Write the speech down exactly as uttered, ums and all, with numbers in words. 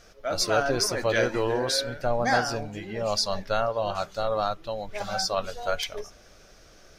در صورت استفاده درست میتواند زندگی آسانتر، راحتتر و حتی ممکن است سالمتر شود.